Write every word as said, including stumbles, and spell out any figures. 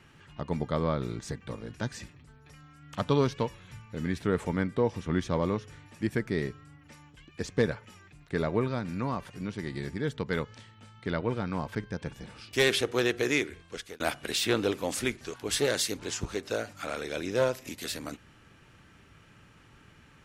ha convocado al sector del taxi. A todo esto, el ministro de Fomento, José Luis Ábalos, dice que espera que la huelga no, no sé qué quiere decir esto, pero que la huelga no afecte a terceros. ¿Qué se puede pedir? Pues que la expresión del conflicto pues sea siempre sujeta a la legalidad y que se mantenga